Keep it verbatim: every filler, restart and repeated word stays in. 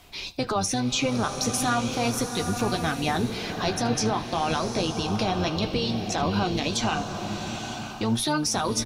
一個身穿藍色衫、啡色短褲嘅男人喺周梓樂墮樓地點嘅另一邊走向矮牆，用雙手